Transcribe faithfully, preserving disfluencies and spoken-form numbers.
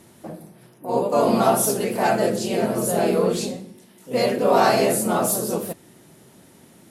O pão nosso de cada dia nos dai hoje, perdoai as nossas ofensas,